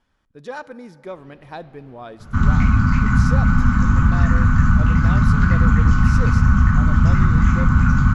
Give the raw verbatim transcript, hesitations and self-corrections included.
The Japanese government had been wise throughout, except in the matter of announcing that it would insist on a money indemnity.